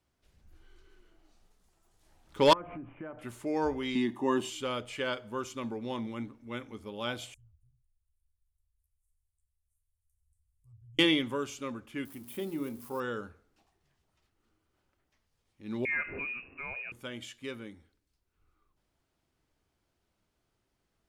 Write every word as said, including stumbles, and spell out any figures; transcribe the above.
Colossians chapter four, we, of course, uh, chat verse number one went, went with the last. Beginning in verse number two, continue in prayer. In thanksgiving.